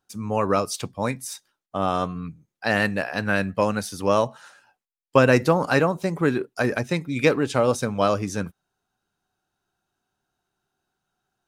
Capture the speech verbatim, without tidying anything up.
more routes to points, um, and and then bonus as well. But I don't I don't think I, I think you get Richarlison while he's in